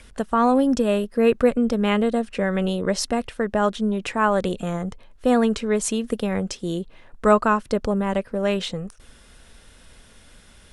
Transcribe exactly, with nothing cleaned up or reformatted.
The following day, Great Britain demanded of Germany respect for Belgian neutrality and, failing to receive the guarantee, broke off diplomatic relations.